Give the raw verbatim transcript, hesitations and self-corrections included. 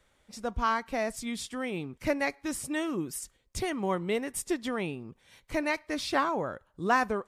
The podcast you stream. Connect the snooze. ten more minutes to dream. Connect the shower. Lather